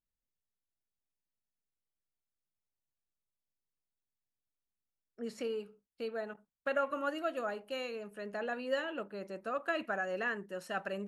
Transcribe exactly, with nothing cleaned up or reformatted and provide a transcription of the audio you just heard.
Y sí, sí, bueno, pero como digo yo, hay que enfrentar la vida, lo que te toca y para adelante, o sea, aprender.